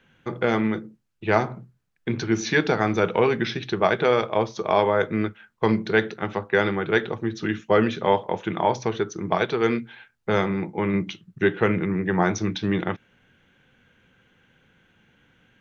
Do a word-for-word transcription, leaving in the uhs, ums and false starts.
ähm, ja, interessiert daran seid, eure Geschichte weiter auszuarbeiten, kommt direkt einfach gerne mal direkt auf mich zu. Ich freue mich auch auf den Austausch jetzt im Weiteren ähm, und wir können in einem gemeinsamen Termin einfach